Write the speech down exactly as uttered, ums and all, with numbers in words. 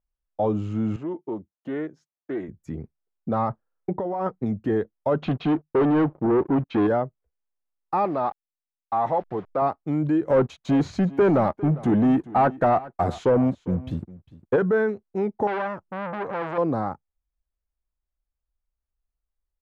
ọzụzụ oke steeti na nkọwa nke ọchịchị onye kwuo uche ya. A na-ahọpụta ndị ọchịchị site na ntuli aka asọmpi, ebe nkọwa ndị ọzọ na